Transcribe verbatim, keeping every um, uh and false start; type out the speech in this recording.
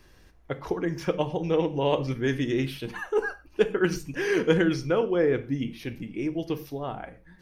According to all known laws of aviation, there is, there is no way a bee should be able to fly.